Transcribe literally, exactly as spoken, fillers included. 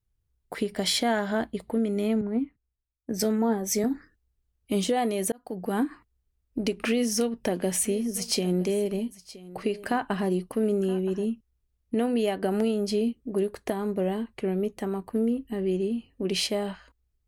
kuhika shaaha ikumi n'emwe z'omwazyo enjura neeza kugwa degrees z'obutagasi zikyendeere kuhika ahari ikumi n'ibiri n'omuyaga mwingi gurikutambura kilomita makumi abiri buri shaaha.